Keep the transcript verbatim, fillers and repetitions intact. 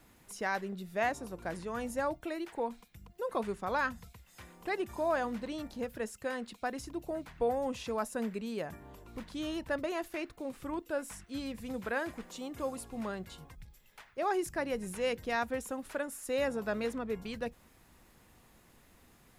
Em diversas ocasiões é o clericô. Nunca ouviu falar? Clericô é um drink refrescante parecido com o ponche ou a sangria, porque também é feito com frutas e vinho branco, tinto ou espumante. Eu arriscaria dizer que é a versão francesa da mesma bebida